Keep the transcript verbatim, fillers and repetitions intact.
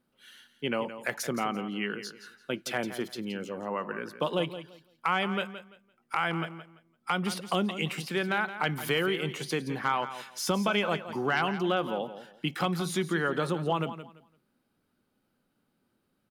you know, you know X, X amount, amount of years, years like ten, ten fifteen years or however it is. But like, I'm, I'm, I'm just uninterested in that. I'm very interested in how somebody at like ground level becomes a superhero, doesn't want to